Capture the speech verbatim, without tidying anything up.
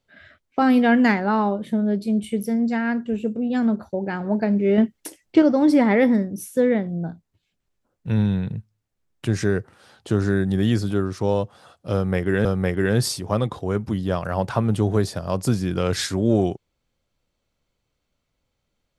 放一点儿奶酪什么的进去，增加就是不一样的口感。我感觉这个东西还是很私人的。嗯，就是就是你的意思就是说，呃，每个人呃每个人喜欢的口味不一样，然后他们就会想要自己的食物